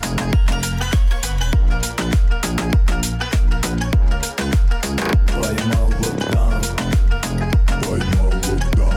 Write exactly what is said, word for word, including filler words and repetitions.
Поймал локдаун, поймал локдаун.